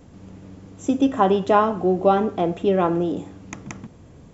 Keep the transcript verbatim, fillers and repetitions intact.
Siti Khalijah Gu Juan and P Ramlee